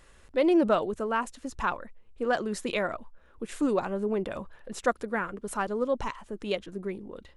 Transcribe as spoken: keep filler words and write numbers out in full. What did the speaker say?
Bending the bow with the last of his power, he let loose the arrow, which flew out of the window and struck the ground beside a little path at the edge of the greenwood.